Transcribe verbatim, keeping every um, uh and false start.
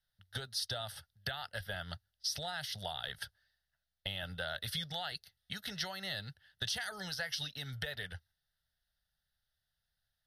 goodstuff.fm slash live. And uh, if you'd like, you can join in. The chat room is actually embedded